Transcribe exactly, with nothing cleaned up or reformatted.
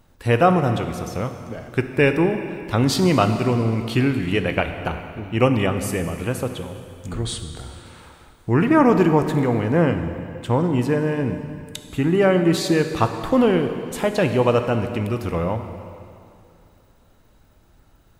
대담을 한 적이 있었어요. 네. 그때도 당신이 만들어 놓은 길 위에 내가 있다. 음. 이런 뉘앙스의 말을 했었죠. 음. 그렇습니다. 올리비아 로드리고 같은 경우에는 저는 이제는 빌리 아일리시의 바톤을 살짝 이어받았다는 느낌도 들어요.